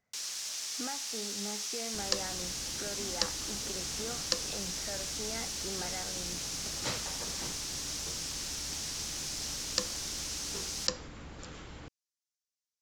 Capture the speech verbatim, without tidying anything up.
Macy nació en Miami, Florida y creció en Georgia y Maryland.